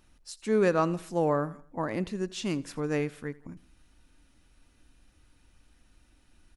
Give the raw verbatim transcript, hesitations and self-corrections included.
Strew it on the floor or into the chinks where they frequent.